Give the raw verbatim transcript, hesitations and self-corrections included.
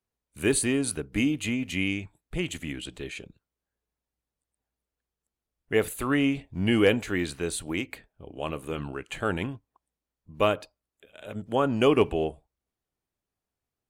This is the B G G Page Views edition. We have three new entries this week, one of them returning, but one notable